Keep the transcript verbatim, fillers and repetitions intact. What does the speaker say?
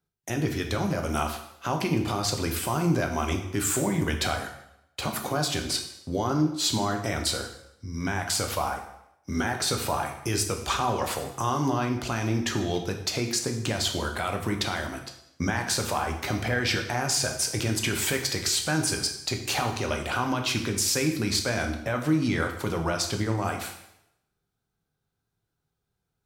And if you don't have enough, how can you possibly find that money before you retire? Tough questions. One smart answer. Maxify. Maxify is the powerful online planning tool that takes the guesswork out of retirement. Maxify compares your assets against your fixed expenses to calculate how much you can safely spend every year for the rest of your life.